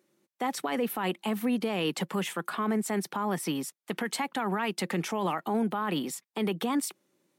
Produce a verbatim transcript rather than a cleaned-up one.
That's why they fight every day to push for common sense policies that protect our right to control our own bodies and against